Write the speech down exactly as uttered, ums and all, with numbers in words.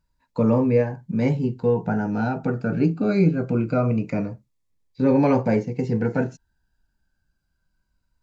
Colombia, México, Panamá, Puerto Rico y República Dominicana. Esos son como los países que siempre participan.